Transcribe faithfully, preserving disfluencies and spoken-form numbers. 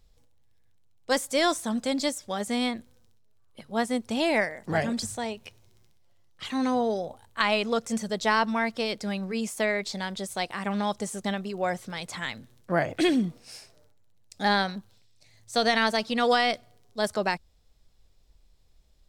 But still, something just wasn't, it wasn't there. Like, right. I'm just like, I don't know. I looked into the job market doing research, and I'm just like, I don't know if this is going to be worth my time. Right. um. So then I was like, you know what? Let's go back.